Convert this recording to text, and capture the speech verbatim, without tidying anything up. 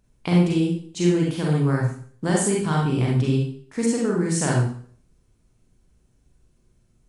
M D, Julie Killingworth, Leslie Pompey M D, Christopher Rousseau.